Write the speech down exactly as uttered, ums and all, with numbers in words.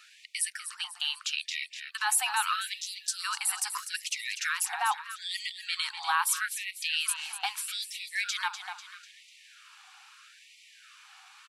is a complete game changer. The best thing about Almond G two is it's a quick dry. It dries in about one minute, lasts for five days, and full coverage in up